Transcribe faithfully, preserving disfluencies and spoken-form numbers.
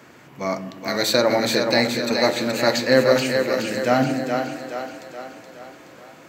But like I said, I want to say thank you to Lux and Effects Airbrush for what you've done.